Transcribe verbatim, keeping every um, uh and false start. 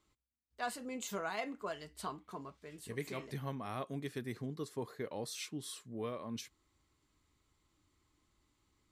dass ich mit dem Schreiben gar nicht zusammengekommen bin. So ja, ich glaube, die haben auch ungefähr die hundertfache Ausschussware an